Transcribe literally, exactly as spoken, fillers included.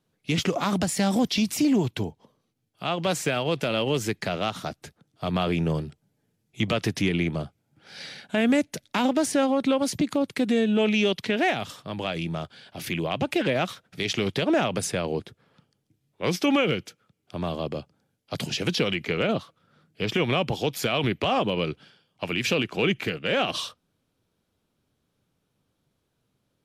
יש לו ארבע שערות שהצילו אותו. ארבע שערות על הראש זה קרחת, אמר ינון. היבטתי אל אמא. האמת, ארבע שערות לא מספיקות כדי לא להיות קרח, אמרה אמא. אפילו אבא קרח, ויש לו יותר מארבע שערות. מה זאת אומרת? אמר אבא. את חושבת שאני קרח? יש לי אומנם פחות שיער מפעם, אבל, אבל אי אפשר לקרוא לי קרח.